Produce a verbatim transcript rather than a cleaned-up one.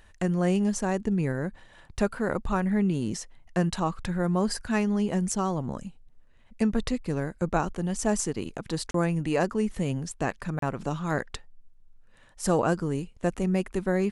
and laying aside the mirror, took her upon her knees and talked to her most kindly and solemnly, in particular about the necessity of destroying the ugly things that come out of the heart, so ugly that they make the very